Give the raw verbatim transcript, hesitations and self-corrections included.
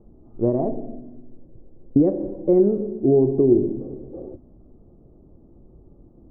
whereas S N O two